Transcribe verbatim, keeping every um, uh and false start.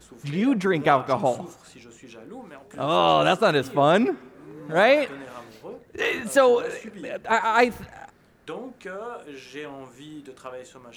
You drink alcohol. Oh, that's not as fun, right? So, I... I